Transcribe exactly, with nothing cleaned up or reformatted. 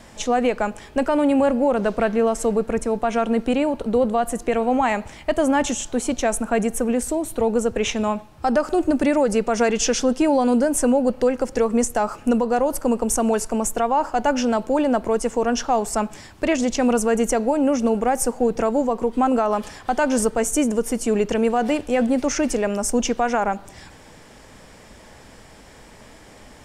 человека. Накануне мэр города продлил особый противопожарный период до двадцать первого мая. Это значит, что сейчас находиться в лесу строго запрещено. Отдохнуть на природе и пожарить шашлыки улан-удэнцы могут только в трех местах – на Богородском и Комсомольском островах, а также на поле напротив Оранж-хауса. Прежде чем разводить огонь, нужно убрать сухую траву вокруг мангала, а также запастись двадцатью литрами воды и огнетушителем на случай пожара.